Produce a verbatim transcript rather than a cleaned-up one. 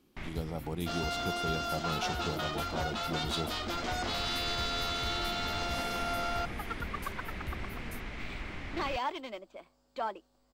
Igazából régióhoz kötve, illetve nagyon sok példa volt arra, hogy különböző நான் யாருன்னு நினைச்சேன்? Jolly.